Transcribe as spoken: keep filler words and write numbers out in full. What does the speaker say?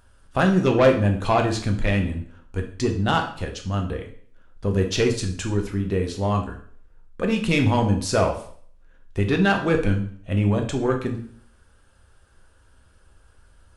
Finally, the white men caught his companion, but did not catch Monday, though they chased him two or three days longer. But he came home himself. They did not whip him, and he went to work in